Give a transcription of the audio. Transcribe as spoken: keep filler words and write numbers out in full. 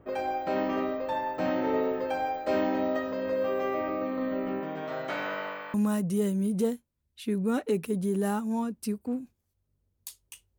ọmọ adìẹ mi jẹ́ ṣùgbọ́n èkejìlá wọn ti kú